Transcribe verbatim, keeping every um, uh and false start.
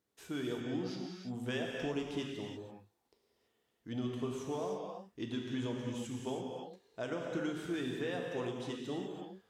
Feu est rouge ou vert pour les piétons. Une autre fois, et de plus en plus souvent, alors que le feu est vert pour les piétons,